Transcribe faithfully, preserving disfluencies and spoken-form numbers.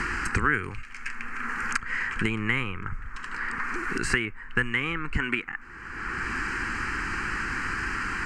through the name. See, the name can be